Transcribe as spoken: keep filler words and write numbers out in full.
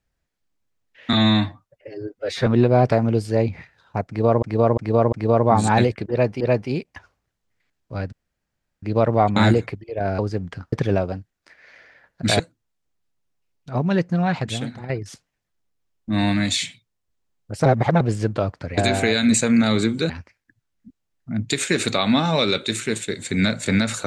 اه. البشاميل بقى هتعمله ازاي؟ هتجيب اربع جيب اربع جيب اربع جيب اربع معالق ازاي؟ كبيره دقيق دقيق، وهتجيب اربع معالق حلو. كبيره او زبده، لتر لبن. مش آه، هما الاتنين واحد زي مش ما انت عايز، اه ماشي. بس انا بحبها بالزبده اكتر بتفرق يعني. يعني سمنة او زبدة؟ يعني بتفرق في طعمها ولا بتفرق في في الن- في النفخة؟